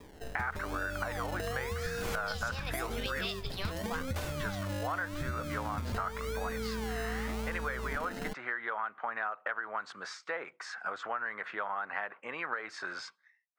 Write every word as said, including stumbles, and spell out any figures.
afterward, it always makes uh, us feel real. Just one or two of Johan's talking points. Anyway, we always get to hear Johan point out everyone's mistakes. I was wondering if Johan had any races